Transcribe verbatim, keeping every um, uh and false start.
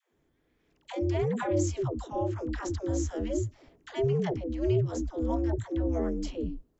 And then I received a call from customer service claiming that the unit was no longer under warranty.